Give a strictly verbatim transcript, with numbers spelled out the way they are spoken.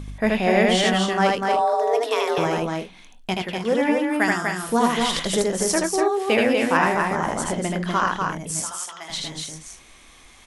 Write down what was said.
Her hair shone like gold in the candlelight, and her glittering crown flashed as if a circle of fairy fireflies had been caught in its soft meshes.